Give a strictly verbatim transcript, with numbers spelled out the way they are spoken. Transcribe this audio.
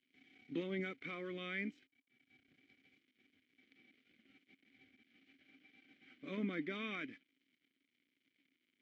blowing up power lines. Oh my God.